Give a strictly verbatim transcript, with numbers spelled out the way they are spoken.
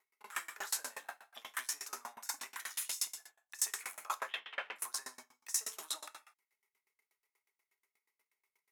Aucune personnelle, les plus étonnantes, les plus difficiles, celles que vous partagez avec vos amis, celles qui vous ont